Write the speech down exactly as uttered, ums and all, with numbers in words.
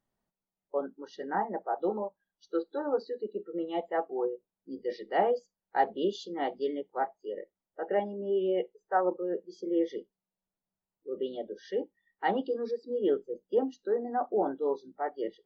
Он машинально подумал, что стоило все-таки поменять обои, не дожидаясь обещанной отдельной квартиры. По крайней мере, стало бы веселее жить. В глубине души Аникин уже смирился с тем, что именно он должен поддерживать